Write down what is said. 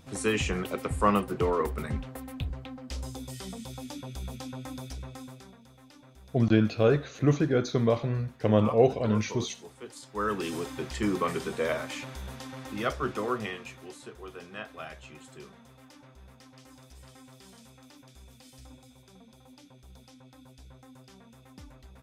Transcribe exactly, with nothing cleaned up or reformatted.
position at the front of the door opening. Um den Teig fluffiger zu machen, kann man auch einen Schuss. Will fit squarely with the tube under the dash. The upper door hinge will sit where the net latch used to.